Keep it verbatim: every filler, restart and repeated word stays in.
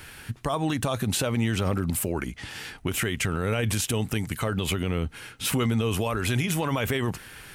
Probably talking seven years, one hundred forty with Trey Turner. And I just don't think the Cardinals are going to swim in those waters. And he's one of my favorite